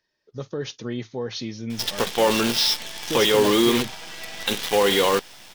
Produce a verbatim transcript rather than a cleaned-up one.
the first three, four seasons are performance for your room and for your